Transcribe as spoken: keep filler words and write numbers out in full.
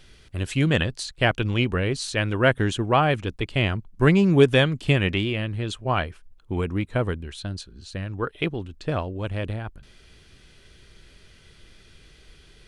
In a few minutes, Captain Libres and the wreckers arrived at the camp, bringing with them Kennedy and his wife, who had recovered their senses and were able to tell what had happened.